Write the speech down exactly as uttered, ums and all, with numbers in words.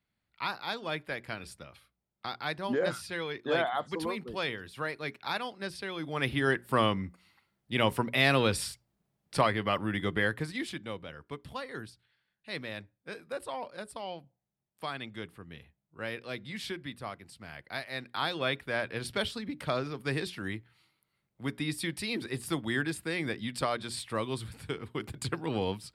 I, I like that kind of stuff. I, I don't yeah. necessarily like yeah, between players, right? Like I don't necessarily want to hear it from, you know, from analysts talking about Rudy Gobert because you should know better. But players, hey man, that's all. That's all fine and good for me, right? Like you should be talking smack, I, and I like that, and especially because of the history with these two teams. It's the weirdest thing that Utah just struggles with the, with the Timberwolves